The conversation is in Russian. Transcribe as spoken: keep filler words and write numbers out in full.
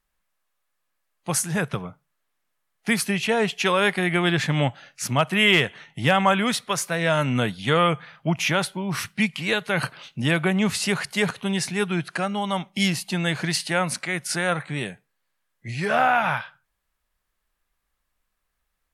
после этого? Ты встречаешь человека и говоришь ему: смотри, я молюсь постоянно, я участвую в пикетах, я гоню всех тех, кто не следует канонам истинной христианской церкви. Я!